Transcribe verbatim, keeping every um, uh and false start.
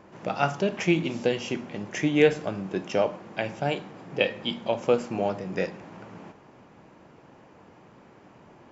but after three internships and three years on the job I find that it offers more than that